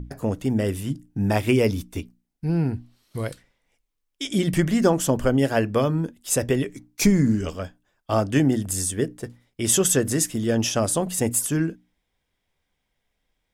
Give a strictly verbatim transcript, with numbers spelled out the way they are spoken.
raconter ma vie, ma réalité. Mmh, ouais. Il publie donc son premier album qui s'appelle « Cure » en deux mille dix-huit. Et sur ce disque, il y a une chanson qui s'intitule